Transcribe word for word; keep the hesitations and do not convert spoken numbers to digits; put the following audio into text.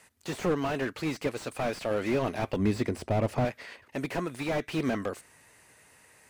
Just a reminder to please give us a five-star review on Apple Music and Spotify, and become a V I P member.